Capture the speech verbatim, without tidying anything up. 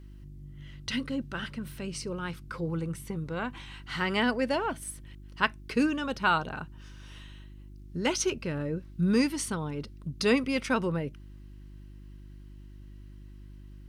Don't go back and face your life calling, Simba. Hang out with us. Hakuna Matata. Let it go, move aside, don't be a troublemaker.